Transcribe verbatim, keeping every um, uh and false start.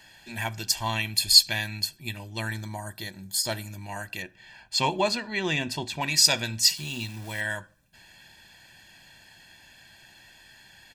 didn't have the time to spend, you know, learning the market and studying the market. So it wasn't really until twenty seventeen where